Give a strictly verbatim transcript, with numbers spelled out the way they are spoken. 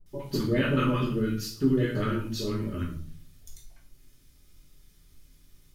Ob du gerne machen willst, tu dir keinen Zwang an.